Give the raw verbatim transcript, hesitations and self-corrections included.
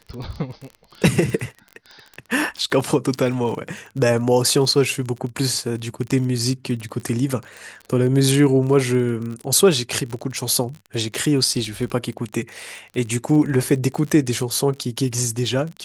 Je comprends totalement, ouais. Ben, moi aussi, en soi, je suis beaucoup plus euh, du côté musique que du côté livre, dans la mesure où moi, je, en soi, j'écris beaucoup de chansons. J'écris aussi, je fais pas qu'écouter. Et du coup, le fait d'écouter des chansons qui, qui existent déjà, qui